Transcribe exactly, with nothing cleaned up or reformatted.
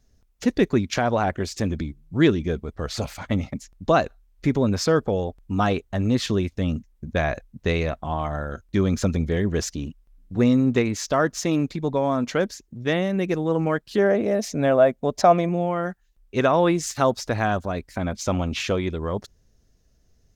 Typically, travel hackers tend to be really good with personal finance, but people in the circle might initially think that they are doing something very risky. When they start seeing people go on trips, then they get a little more curious and they're like, well, tell me more. It always helps to have like kind of someone show you the ropes.